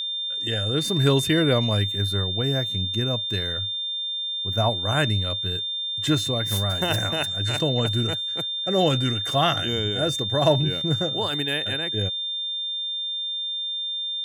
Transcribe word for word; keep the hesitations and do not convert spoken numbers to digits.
Yeah, there's some hills here that I'm like, "Is there a way I can get up there without riding up it, just so I can ride down?" I just don't wanna do the I don't wanna do the climb. Yeah, yeah. That's the problem. Yeah. Well, I mean, and I yeah.